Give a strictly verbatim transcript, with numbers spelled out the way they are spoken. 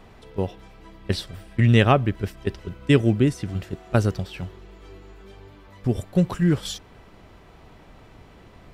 Sport. Elles sont vulnérables et peuvent être dérobées si vous ne faites pas attention. Pour conclure